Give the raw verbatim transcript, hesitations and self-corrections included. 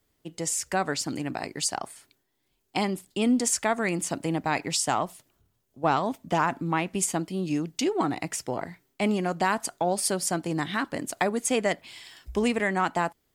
discover something about yourself. And in discovering something about yourself, well, that might be something you do want to explore. And, you know, that's also something that happens. I would say that, believe it or not, that's